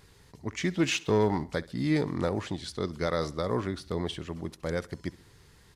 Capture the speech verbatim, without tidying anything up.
учитывать, что такие наушники стоят гораздо дороже, их стоимость уже будет порядка